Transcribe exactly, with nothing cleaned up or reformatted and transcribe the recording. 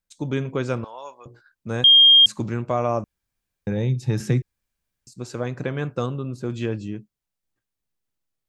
descobrindo coisa nova, né? Descobrindo palavras diferentes, receitas, você vai incrementando no seu dia a dia.